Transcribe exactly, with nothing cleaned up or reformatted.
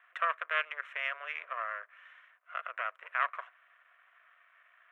talk about in your family, or uh, about the alcohol?